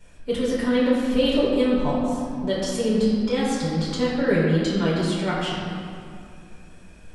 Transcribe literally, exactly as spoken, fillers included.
It was a kind of fatal impulse that seemed destined to hurry me to my destruction.